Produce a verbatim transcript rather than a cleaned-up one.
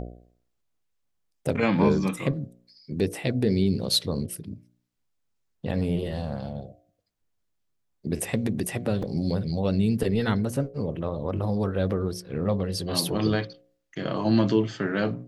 طب فاهم قصدك اه. بتحب بتحب مين اصلا في ال... يعني آه، بتحب بتحب مغنيين تانيين عامة، ولا ولا هو الرابرز الرابرز بس أقول وكده؟ لك، هما دول في الراب.